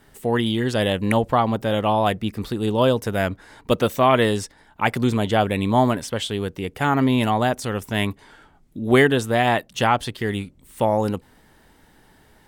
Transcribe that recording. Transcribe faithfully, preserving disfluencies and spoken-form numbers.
forty years, I'd have no problem with that at all. I'd be completely loyal to them. But the thought is I could lose my job at any moment, especially with the economy and all that sort of thing. Where does that job security fall into?